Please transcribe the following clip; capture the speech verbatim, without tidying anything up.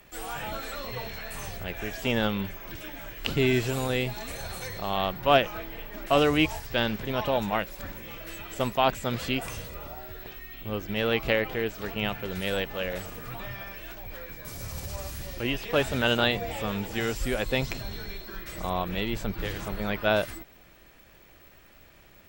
Like, we've seen him occasionally, uh, but other weeks it's been pretty much all Marth. Some Fox, some Sheik. Those melee characters working out for the melee player. But he used to play some Meta Knight, some Zero Suit, I think. Uh, maybe some Pit or something like that.